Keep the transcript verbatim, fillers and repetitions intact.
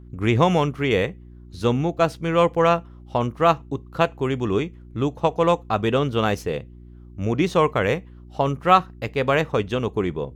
গৃহমন্ত্ৰীয়ে জম্মু-কাশ্মীৰৰ পৰা সন্ত্ৰাস উৎখাত কৰিবলৈ লোকসকলক আবেদন জনাইছে, মোদী চৰকাৰে সন্ত্ৰাস একেবাৰে সহ্য নকৰিব